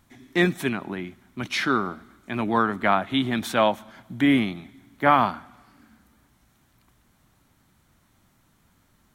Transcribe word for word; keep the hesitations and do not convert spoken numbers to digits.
infinitely mature in the Word of God, he himself being God.